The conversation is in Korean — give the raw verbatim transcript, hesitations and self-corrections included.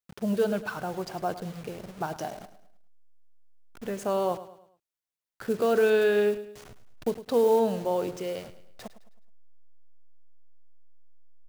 동전을 바라고 잡아주는 게 맞아요. 그래서 그거를 보통 뭐 이제